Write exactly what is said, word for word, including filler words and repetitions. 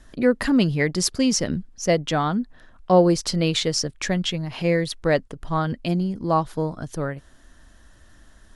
"Your coming here displease him," said John, always tenacious of trenching a hair's breadth upon any lawful authority.